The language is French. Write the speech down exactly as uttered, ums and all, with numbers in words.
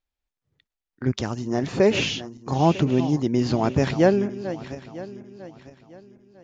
Le cardinal Fesch, grand aumônier des maisons impériales.